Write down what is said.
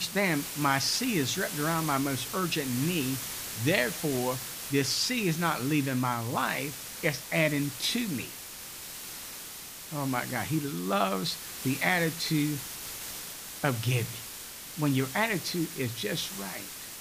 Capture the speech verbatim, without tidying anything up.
understand my C is wrapped around my most urgent need. Therefore, this C is not leaving my life. It's adding to me. Oh my God. He loves the attitude of giving. When your attitude is just right,